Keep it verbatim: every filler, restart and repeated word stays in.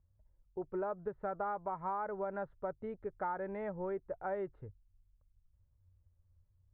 उपलब्ध सदाबहार वनस्पतिक कारणेँ होइत अछि।